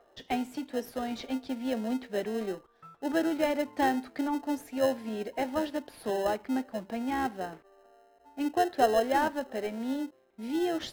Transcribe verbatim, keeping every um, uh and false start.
Em situações em que havia muito barulho, o barulho era tanto que não conseguia ouvir a voz da pessoa que me acompanhava. Enquanto ela olhava para mim, via os